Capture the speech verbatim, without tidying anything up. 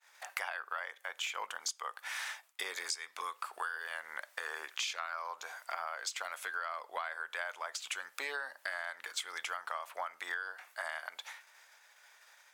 guy write a children's book. It is a book wherein a child uh, is trying to figure out why her dad likes to drink beer and gets really drunk off one beer, and